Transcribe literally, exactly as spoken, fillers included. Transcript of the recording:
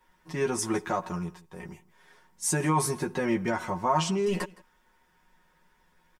и развлекателните теми. Сериозните теми бяха важни.